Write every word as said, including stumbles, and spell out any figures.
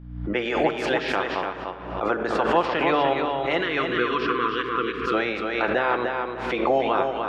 בייעוץ לשחר. אבל בסופו של יום אין היום בראש המערכת המקצועי אדם, פיגורה,